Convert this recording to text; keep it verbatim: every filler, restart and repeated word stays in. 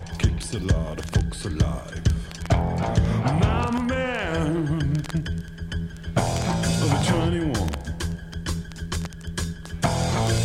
Keeps a lot of folks alive. I'm a man of the twenty-one.